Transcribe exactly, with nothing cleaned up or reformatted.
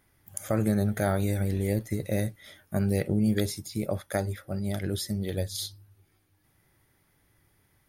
Folgenden Karriere lehrte er an der University of California, Los Angeles.